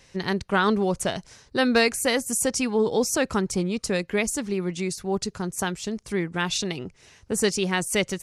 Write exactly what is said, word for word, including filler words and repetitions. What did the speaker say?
and groundwater. Limburg says the city will also continue to aggressively reduce water consumption through rationing. The city has set its